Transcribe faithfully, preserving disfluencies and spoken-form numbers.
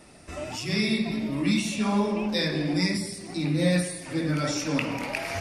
Jade Richo and Miss Ines Veneracion.